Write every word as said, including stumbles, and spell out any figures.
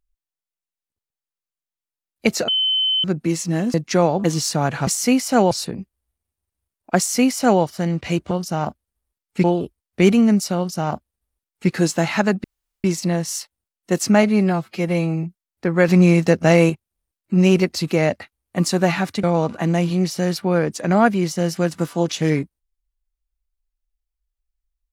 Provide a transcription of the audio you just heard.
It's a business, a job as a side hustle. I see so often, I see so often people are people beating themselves up because they have a business that's maybe not getting the revenue that they need it to get. And so they have to go up and they use those words. And I've used those words before too.